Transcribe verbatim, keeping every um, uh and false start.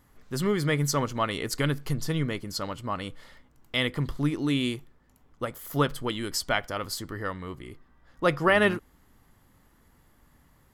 This movie's making so much money. It's going to continue making so much money. And it completely, like, flipped what you expect out of a superhero movie. Like, granted, mm-hmm.